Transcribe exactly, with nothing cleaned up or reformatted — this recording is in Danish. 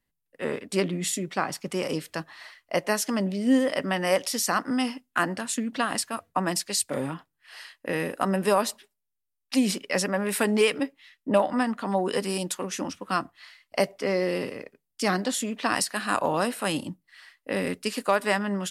øh, dialysesygeplejerske derefter, at der skal man vide, at man er altid sammen med andre sygeplejersker, og man skal spørge. Øh, og man vil også blive, altså man vil fornemme, når man kommer ud af det introduktionsprogram, at øh, de andre sygeplejersker har øje for en. Øh, det kan godt være, at man